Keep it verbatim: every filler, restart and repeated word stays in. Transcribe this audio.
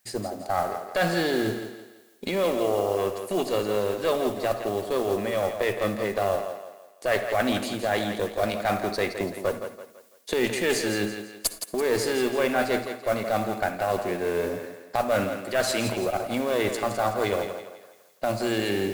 是蛮大的，但是因为我负责的任务比较多，所以我没有被分配到在管理替代役的管理干部这一部分，所以确实我也是为那些管理干部感到觉得他们比较辛苦啦，因为常常会有像是